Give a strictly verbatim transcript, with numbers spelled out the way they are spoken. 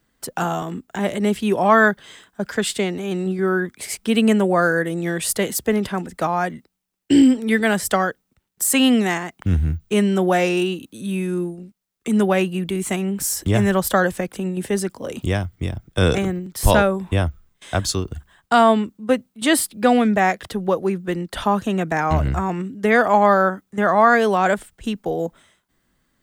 Um, and if you are a Christian and you're getting in the Word and you're st- spending time with God, you're going to start seeing that mm-hmm. in the way you in the way you do things, yeah. and it'll start affecting you physically. Yeah, yeah. Uh, and Paul, so, yeah, absolutely. Um, but just going back to what we've been talking about, mm-hmm. um, there are there are a lot of people